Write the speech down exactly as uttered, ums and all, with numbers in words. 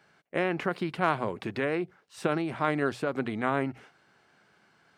And Truckee, Tahoe, today, sunny, high near seventy-nine.